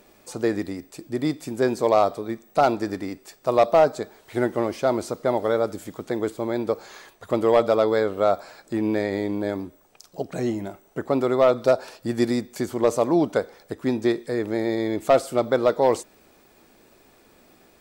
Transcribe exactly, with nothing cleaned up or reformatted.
dei diritti, diritti in senso lato, di tanti diritti, dalla pace, perché noi conosciamo e sappiamo qual è la difficoltà in questo momento per quanto riguarda la guerra in, in Ucraina, per quanto riguarda i diritti sulla salute e quindi eh, farsi una bella corsa.